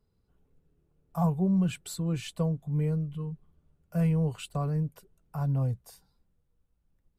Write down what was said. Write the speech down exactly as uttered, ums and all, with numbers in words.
Algumas pessoas estão comendo em um restaurante à noite.